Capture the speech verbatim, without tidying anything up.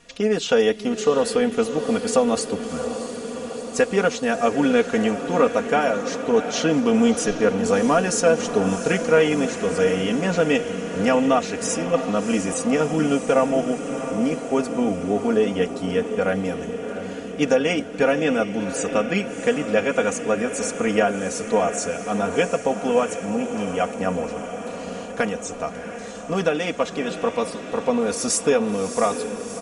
Шкевіча, які вчора в своїм Фейсбуку написав наступне. Цяперашняя агульная конъюнктура такая, што чым бы мы цяпер не займаліся, што ўнутры краіны, што за яе межамі, не ў нашых сілах наблізіць ні агульную перамогу, ні хоць бы ўвогуле якія перамены. І далей, перамены адбудуцца тады, калі для гэтага складзецца спрыяльная сітуацыя, а на гэта паўплываць мы ніяк не можам. Канец цытаты. Ну і далей Пашкевіч прапануе сістэмную працу